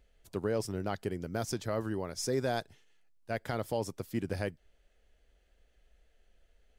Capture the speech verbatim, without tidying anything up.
the rails and they're not getting the message, however you want to say that, that kind of falls at the feet of the head